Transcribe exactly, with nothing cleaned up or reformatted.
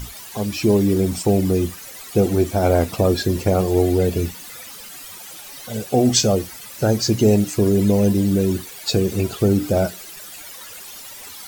I'm sure you'll inform me that we've had our close encounter already. And also, thanks again for reminding me to include that